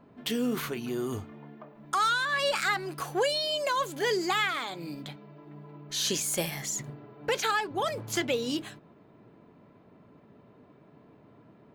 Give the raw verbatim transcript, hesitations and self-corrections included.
do for you? I am Queen of the Land, she says. But I want to be